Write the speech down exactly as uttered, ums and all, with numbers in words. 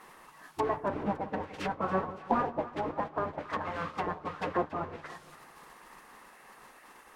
Una familia que prefirió correr un fuerte punta de carrera hacia la Fuerza Católica.